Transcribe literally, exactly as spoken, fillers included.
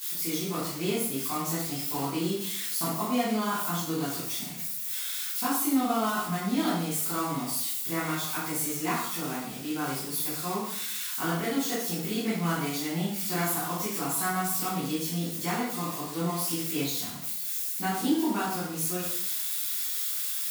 Si život hviezdy koncertných pódií som objavila až dodatočne. Fascinovala ma nielen jej skromnosť, priam až akési zľahčovanie bývalých úspechov, ale predovšetkým príbeh mladej ženy, ktorá sa ocitla sama s tromi deťmi ďaleko od domovských Piešťan. Nad inkubátormi svojich